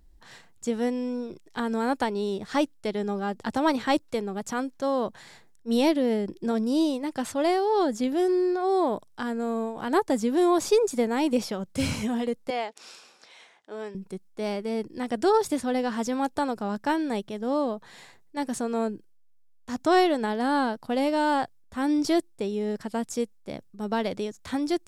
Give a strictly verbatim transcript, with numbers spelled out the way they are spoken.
自分あのあなたに入ってるのが頭に入ってるのがちゃんと見えるのに、なんかそれを自分をあのあなた自分を信じてないでしょって言われて、うんって言って、でなんかどうしてそれが始まったのか分かんないけど、なんかその例えるならこれが単樹っていう形って、まあ、バレエで言うと単樹って